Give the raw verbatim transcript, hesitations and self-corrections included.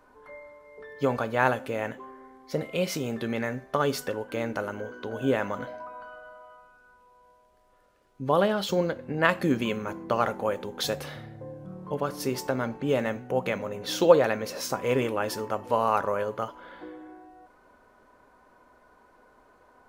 jonka jälkeen sen esiintyminen taistelukentällä muuttuu hieman. Valeasun näkyvimmät tarkoitukset ovat siis tämän pienen Pokemonin suojelemisessa erilaisilta vaaroilta.